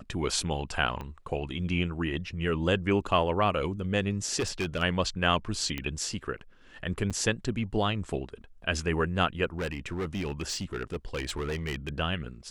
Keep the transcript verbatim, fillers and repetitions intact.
to a small town called Indian Ridge near Leadville, Colorado, the men insisted that I must now proceed in secret and consent to be blindfolded, as they were not yet ready to reveal the secret of the place where they made the diamonds.